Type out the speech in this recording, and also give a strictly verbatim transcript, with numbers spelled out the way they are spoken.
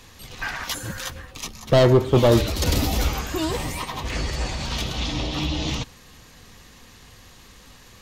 Tag ist vorbei.